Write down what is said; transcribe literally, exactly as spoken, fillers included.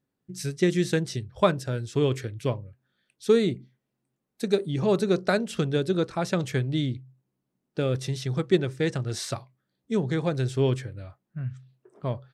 直接去申请换成所有权状了。所以这个以后这个单纯的这个他项权利的情形会变得非常的少，因为我可以换成所有权的、啊、嗯，哦，